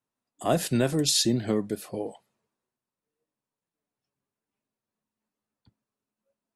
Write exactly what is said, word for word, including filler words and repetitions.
I've never seen her before.